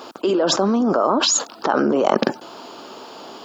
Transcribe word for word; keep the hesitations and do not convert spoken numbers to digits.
Y los domingos también.